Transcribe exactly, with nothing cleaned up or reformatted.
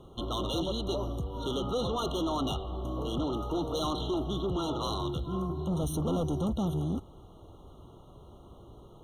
Étant rigide, c'est le besoin que l'on a, et non une compréhension plus ou moins grande. On va se balader dans Paris.